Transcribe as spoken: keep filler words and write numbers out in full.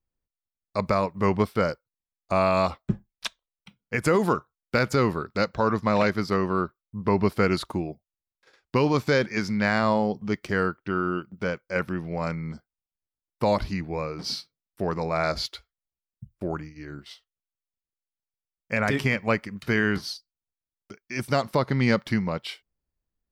about Boba Fett. Uh, it's over. That's over. That part of my life is over. Boba Fett is cool. Boba Fett is now the character that everyone thought he was for the last forty years. And Did- I can't, like, there's, it's not fucking me up too much.